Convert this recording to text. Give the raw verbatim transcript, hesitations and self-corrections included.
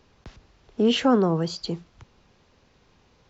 еще новости